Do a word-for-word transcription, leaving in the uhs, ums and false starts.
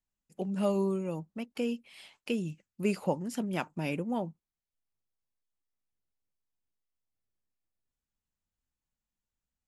ung thư rồi mấy cái cái gì vi khuẩn xâm nhập mày đúng không?